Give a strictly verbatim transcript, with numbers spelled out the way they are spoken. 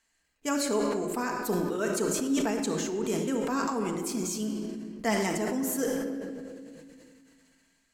要求补发总额九千一百九十五点六八澳元的欠薪，但两家公司